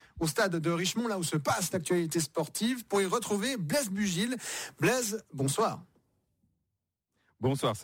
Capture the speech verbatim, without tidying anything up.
au stade de Richemont, là où se passe l'actualité sportive, pour y retrouver Blaise Bugil. Blaise, bonsoir. Bonsoir.